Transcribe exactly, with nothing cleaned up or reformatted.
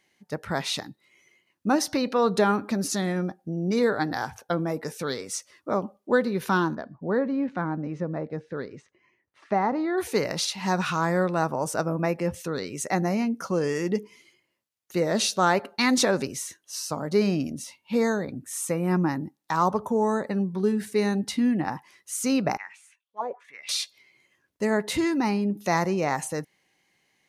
depression. Most people don't consume near enough omega threes. Well, where do you find them? Where do you find these omega threes? Fattier fish have higher levels of omega threes, and they include fish like anchovies, sardines, herring, salmon, albacore and bluefin tuna, sea bass, whitefish. There are two main fatty acids